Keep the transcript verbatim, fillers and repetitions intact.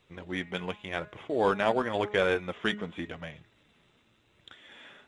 we've been looking at it before. Now we're going to look at it in the frequency domain.